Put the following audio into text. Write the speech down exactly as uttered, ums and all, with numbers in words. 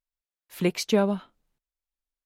Fleksjobber